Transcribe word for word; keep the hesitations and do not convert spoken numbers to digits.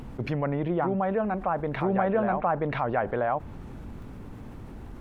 พิมพ์วันนี้หรือยังรู้ไหมเรื่องนั้นกลายเป็นข่าวรู้ไหมเรื่องนั้นกลายเป็นข่าวใหญ่ไปแล้ว